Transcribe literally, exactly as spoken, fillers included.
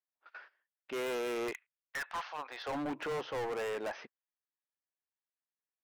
que él profundizó mucho sobre la